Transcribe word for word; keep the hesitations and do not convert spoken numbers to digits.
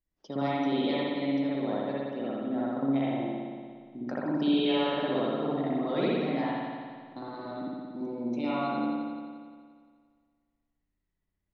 Theo anh thì em nên theo đuổi các kiểu như là công nghệ, các công ty ờ, theo đuổi các công nghệ mới hay là ờ, ừm, theo